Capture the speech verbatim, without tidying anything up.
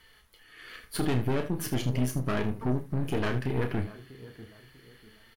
Zu den Werten zwischen diesen beiden Punkten gelangte er durch